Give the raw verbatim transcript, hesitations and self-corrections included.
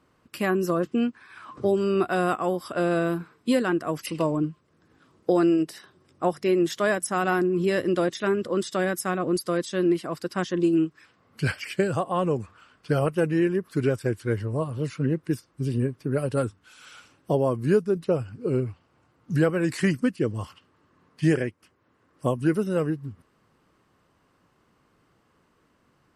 kehren sollten, um äh, auch äh, ihr Land aufzubauen und auch den Steuerzahlern hier in Deutschland und Steuerzahler uns Deutsche nicht auf der Tasche liegen. Der hat keine Ahnung. Der hat ja nie gelebt zu der Zeit vielleicht. Das ist schon jetzt, bis ich nicht wie alt ist. Aber wir sind ja, äh, wir haben ja den Krieg mitgemacht. Direkt. Aber wir wissen ja, wie,